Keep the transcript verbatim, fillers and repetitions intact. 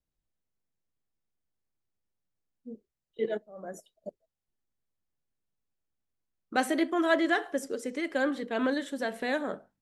Et l'information. Bah, ça dépendra des dates parce que c'était quand même, j'ai pas mal de choses à faire.